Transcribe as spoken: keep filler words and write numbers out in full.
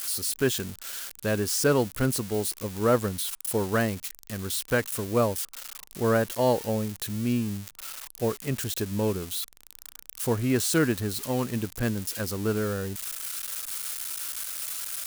suspicion, that his settled principles of reverence for rank and respect for wealth were at all owing to mean or interested motives, for he asserted his own independence as a literary